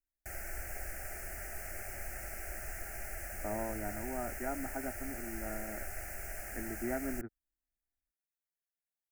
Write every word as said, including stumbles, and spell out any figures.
اه يعني هو دي اهم حاجة عشان ال- اللي بيعمل